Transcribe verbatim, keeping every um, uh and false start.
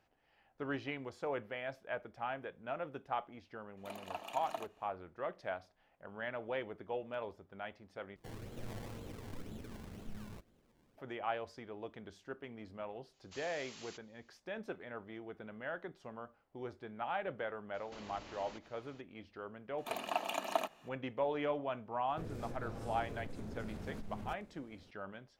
The regime was so advanced at the time that none of the top East German women were caught with positive drug tests and ran away with the gold medals at the nineteen seventy. For the I O C to look into stripping these medals today with an extensive interview with an American swimmer who was denied a better medal in Montreal because of the East German doping. Wendy Beaulieu won bronze in the hundred fly in nineteen seventy-six behind two East Germans,